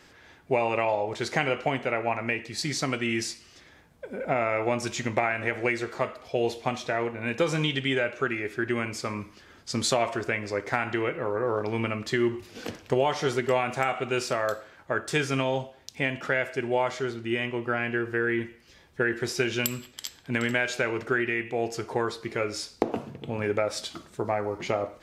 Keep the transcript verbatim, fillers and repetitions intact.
well at all, which is kind of the point that I want to make. You see some of these uh, ones that you can buy and they have laser cut holes punched out, and it doesn't need to be that pretty if you're doing some some softer things like conduit or, or an aluminum tube. The washers that go on top of this are artisanal, handcrafted washers with the angle grinder, very, very precision. And then we match that with grade eight bolts, of course, because only the best for my workshop.